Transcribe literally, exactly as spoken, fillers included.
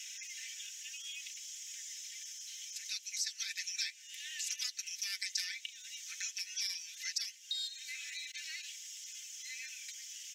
Chúng ta cùng xem lại tình huống này. Xuất phát từ một pha cánh trái và đưa bóng vào phía trong.